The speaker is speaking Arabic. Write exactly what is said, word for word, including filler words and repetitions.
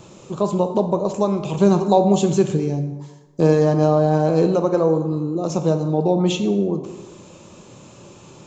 الخصم ده اتطبق اصلا انتوا حرفيا هتطلعوا بموسم صفر يعني. آه، يعني يعني الا بقى لو للاسف يعني الموضوع مشي